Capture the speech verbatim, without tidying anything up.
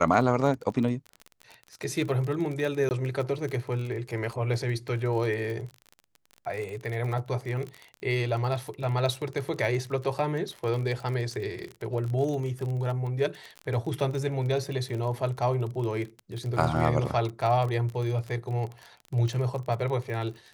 más, la verdad, opino yo. Es que sí, por ejemplo, el Mundial de dos mil catorce, que fue el, el que mejor les he visto yo eh, eh, tener una actuación, eh, la mala, fu- la mala suerte fue que ahí explotó James, fue donde James eh, pegó el boom, hizo un gran Mundial, pero justo antes del Mundial se lesionó Falcao y no pudo ir. Yo siento que si Ah, hubiera ido verdad. Falcao habrían podido hacer como mucho mejor papel, porque al final